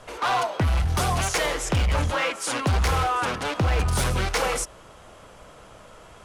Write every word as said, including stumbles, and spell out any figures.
Oh, oh, I said it's getting way too hard, way too, way